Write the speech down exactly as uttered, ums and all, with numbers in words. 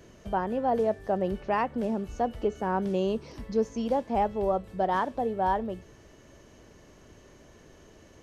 आने वाले upcoming track में हम सब के सामने जो सीरत है वो अब बरार परिवार में